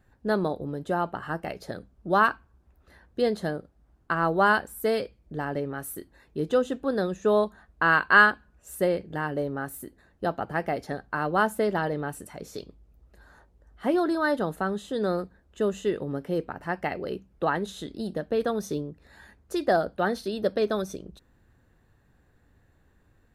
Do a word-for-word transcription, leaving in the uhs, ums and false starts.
那么我们就要把它改成哇，变成あわせられます，也就是不能说あわせられます，要把它改成あわせられます才行。还有另外一种方式呢，就是我们可以把它改为短使役的被动型。记得短使役的被动型